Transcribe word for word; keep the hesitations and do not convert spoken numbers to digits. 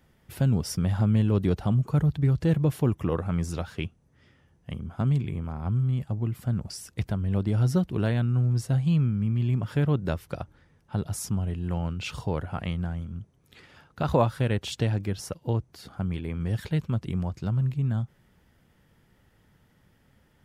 פנוס מהמלודיות המוכרות ביותר בפולקלור המזרחי. עם המילים עמי אבו אל-פנוס. את המלודיה הזאת אולי אנו מזהים ממילים אחרות דווקא, על אסמרלון שחור העיניים. כך או אחרת שתי הגרסאות המילים בהחלט מתאימות למנגינה.